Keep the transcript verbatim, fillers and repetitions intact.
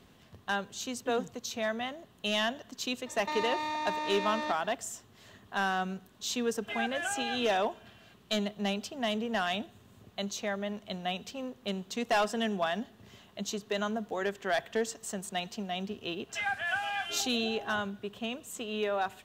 Um, she's both the chairman and the chief executive of Avon Products. Um, she was appointed C E O in nineteen ninety-nine and chairman in, nineteen, in two thousand one, and she's been on the board of directors since nineteen ninety-eight. She um, became C E O after